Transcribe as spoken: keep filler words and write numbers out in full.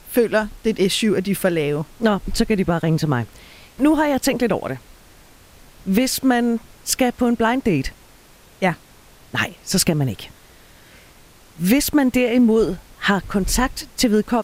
føler, det er et issue, at de er for lave. Nå, så kan de bare ringe til mig. Nu har jeg tænkt lidt over det. Hvis man skal på en blind date? Ja. Nej, så skal man ikke. Hvis man derimod har kontakt til vedkommende,